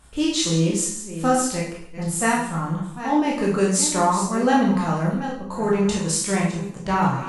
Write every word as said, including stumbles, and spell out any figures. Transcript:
Peach leaves, fustic, and saffron all make a good straw or lemon color according to the strength of the dye.